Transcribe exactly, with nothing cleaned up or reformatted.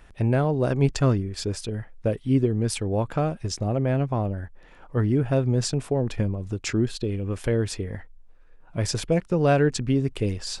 And now let me tell you, sister, that either Mister Walcott is not a man of honor, or you have misinformed him of the true state of affairs here. I suspect the latter to be the case,